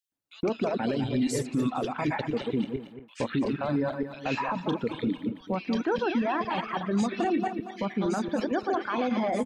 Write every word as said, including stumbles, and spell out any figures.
يطلق عليه اسم الحب التركي، وفي إيطاليا الحب التركي، وفي تونس الحب المصري، وفي مصر يطلق عليها